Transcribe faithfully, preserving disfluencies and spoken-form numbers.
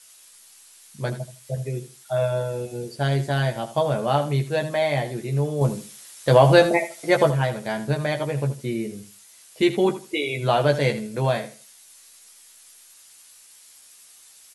มันมันอยู่เออใช่ใช่ครับเพราะเหมือนว่ามีเพื่อนแม่อยู่ที่นู่นแต่ว่าเพื่อนแม่ไม่ใช่คนไทยเหมือนกันเพื่อนแม่ก็เป็นคนจีนที่พูดจีนร้อยเปอร์เซ็นต์ด้วย